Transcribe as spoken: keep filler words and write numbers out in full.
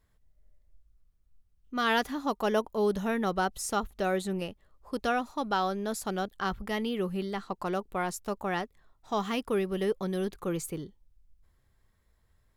মাৰাঠাসকলক অউধৰ নৱাব ছফদৰজুঙে সোতৰ শ বাৱন্ন চনত আফগানী ৰোহিল্লাসকলক পৰাস্ত কৰাত সহায় কৰিবলৈ অনুৰোধ কৰিছিল।